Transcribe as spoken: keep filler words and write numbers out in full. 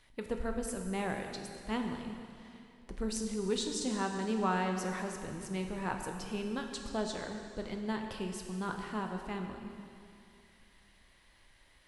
If the purpose of marriage is the family, the person who wishes to have many wives or husbands may perhaps obtain much pleasure, but in that case will not have a family.